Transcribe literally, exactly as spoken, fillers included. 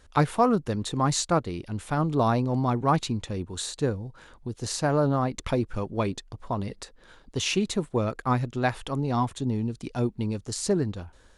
I followed them to my study and found lying on my writing table still, with the selenite paper weight upon it, the sheet of work I had left on the afternoon of the opening of the cylinder.